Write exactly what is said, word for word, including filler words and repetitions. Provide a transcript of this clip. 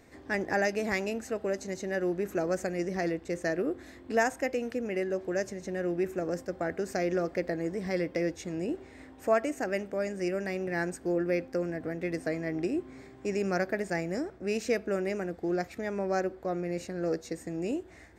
And అలాగే హ్యాంగింగ్స్లో కూడా చిన్న చిన్న రూబీ ఫ్లవర్స్ అనేది హైలైట్ చేశారు. గ్లాస్ కటింగ్కి మిడిల్లో కూడా చిన్న చిన్న రూబీ ఫ్లవర్స్తో పాటు సైడ్ లాకెట్ అనేది హైలైట్ అయ్యి వచ్చింది. Forty seven point zero nine grams gold వెయిట్తో ఉన్నటువంటి డిజైన్ అండి. ఇది మరొక డిజైన్ వీ షేప్లోనే మనకు లక్ష్మీ అమ్మవారు కాంబినేషన్లో వచ్చేసింది.